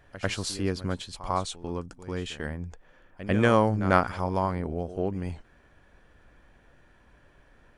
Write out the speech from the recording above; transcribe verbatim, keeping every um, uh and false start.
I shall see as much as possible of the glacier, and I know not how long it will hold me.